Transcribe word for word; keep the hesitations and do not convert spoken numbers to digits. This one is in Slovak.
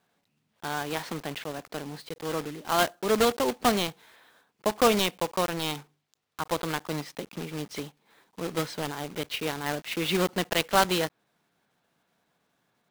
a ja som ten človek, ktorému ste to urobili. Ale urobil to úplne pokojne, pokorne a potom nakoniec v tej knižnici urobil svoje najväčšie a najlepšie životné preklady.